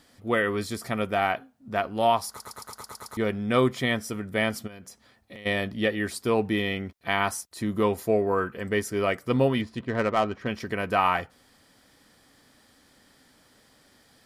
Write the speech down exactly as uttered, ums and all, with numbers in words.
where it was just kind of that that loss. You had no chance of advancement, and yet you're still being asked to go forward. And basically, like, the moment you stick your head up out of the trench, you're going to die.